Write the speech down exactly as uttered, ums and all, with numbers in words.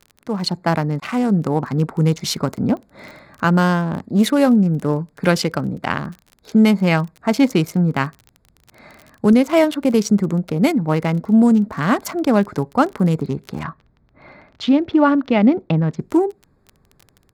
하셨다라는 사연도 많이 보내주시거든요. 아마 이소영 님도 그러실 겁니다. 힘내세요. 하실 수 있습니다. 오늘 사연 소개되신 두 분께는 월간 굿모닝팝 삼 개월 구독권 보내드릴게요. 지엠피와 함께하는 에너지 뿜!